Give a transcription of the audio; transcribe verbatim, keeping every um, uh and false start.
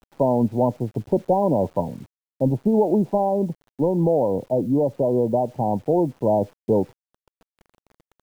Phones wants us to put down our phones. And to see what we find, learn more at uscellular.com forward slash built.